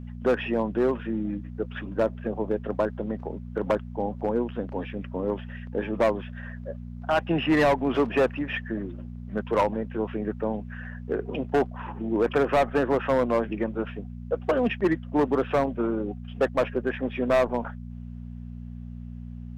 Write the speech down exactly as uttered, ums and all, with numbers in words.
da região deles e da possibilidade de desenvolver trabalho também com, trabalho com, com eles, em conjunto com eles, ajudá-los a atingirem alguns objetivos que naturalmente eles ainda estão uh, um pouco atrasados em relação a nós, digamos assim. Foi um espírito de colaboração, de perceber como as coisas funcionavam